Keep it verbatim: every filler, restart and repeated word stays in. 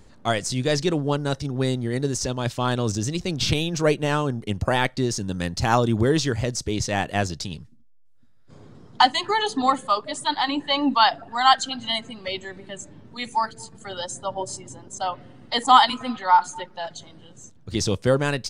All right, so you guys get a one nothing win. You're into the semifinals. Does anything change right now in, in practice, in the mentality? Where's your headspace at as a team? I think we're just more focused than anything, but we're not changing anything major because we've worked for this the whole season. So it's not anything drastic that changes. Okay, so a fair amount of